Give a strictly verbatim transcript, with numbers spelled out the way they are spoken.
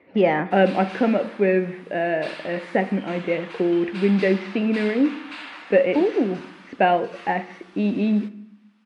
Yeah. Um, I've come up with uh, a segment idea called Window Scenery, but it's Ooh. spelled S E E